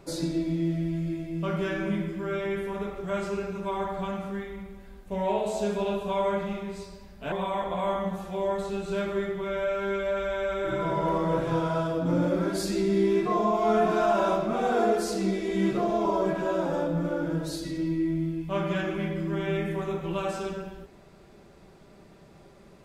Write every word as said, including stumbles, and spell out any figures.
Again we pray for the President of our country, for all civil authorities, and our armed forces everywhere. Lord have mercy, Lord have mercy, Lord have mercy. Again we pray for the blessed